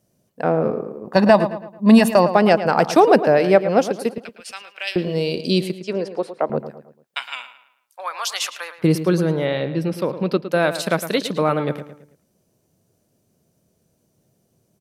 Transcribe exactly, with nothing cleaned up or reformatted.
Когда вот мне стало понятно, о чем это, я поняла, что это такой самый правильный и эффективный способ работы. Ой, можно еще про переиспользование бизнесовых? Мы тут да, вчера встреча была, она мне